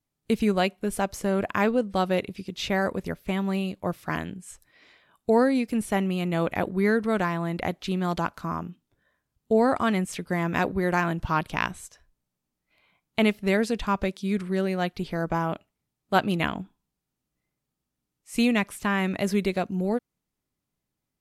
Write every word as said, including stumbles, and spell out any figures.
If you liked this episode, I would love it if you could share it with your family or friends. Or you can send me a note at weirdrhodeisland at gmail dot com or on Instagram at Weird Island Podcast. And if there's a topic you'd really like to hear about, let me know. See you next time as we dig up more